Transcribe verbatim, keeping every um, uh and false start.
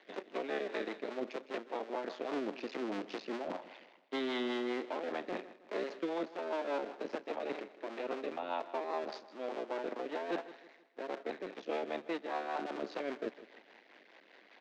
Yo le dediqué mucho tiempo a Warzone, muchísimo, muchísimo. Y obviamente estuvo ese tema de que cambiaron de mapas, nuevo Battle Royale. De repente, pues obviamente ya nada más se me empezó